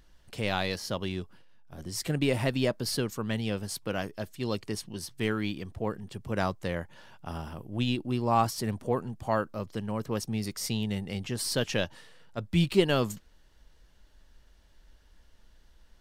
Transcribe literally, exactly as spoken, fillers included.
K I S W. Uh, this is going to be a heavy episode for many of us, but I, I feel like this was very important to put out there. Uh, we we lost an important part of the Northwest music scene, and, and just such a, a beacon of